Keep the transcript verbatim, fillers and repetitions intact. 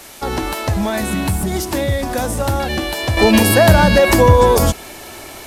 Mas insistem em casar, como será depois?